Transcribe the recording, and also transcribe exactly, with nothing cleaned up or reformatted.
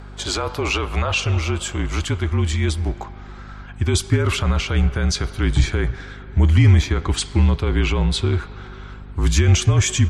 za to, że w naszym życiu i w życiu tych ludzi jest Bóg. I to jest pierwsza nasza intencja, w której dzisiaj modlimy się jako wspólnota wierzących, wdzięczności